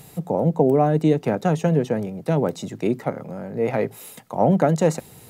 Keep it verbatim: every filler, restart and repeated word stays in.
廣告啦呢啲咧，其實真係相對上仍然都係維持住幾強啊！你係講緊即係成